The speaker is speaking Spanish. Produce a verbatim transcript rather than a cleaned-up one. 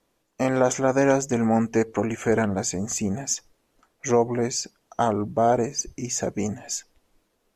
En las laderas del monte proliferan las encinas, robles, álvares y sabinas.